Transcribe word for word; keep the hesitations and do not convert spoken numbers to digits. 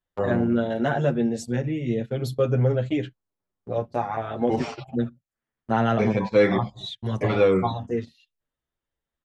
كان نقلة بالنسبة لي فيلم سبايدر مان الأخير، اللي هو بتاع مالتي اوف. ده. لا لا لا، ده ما كان فاجر، توقعتش ما جامد أوي. توقعتش.